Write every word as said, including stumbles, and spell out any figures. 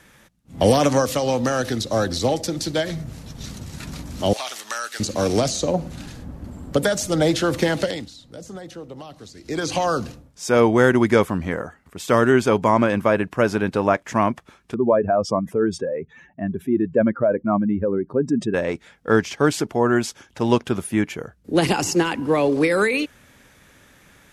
A lot of our fellow Americans are exultant today. A lot of Americans are less so. But that's the nature of campaigns. That's the nature of democracy. It is hard. So where do we go from here? For starters, Obama invited President-elect Trump to the White House on Thursday and defeated Democratic nominee Hillary Clinton today, urged her supporters to look to the future. Let us not grow weary.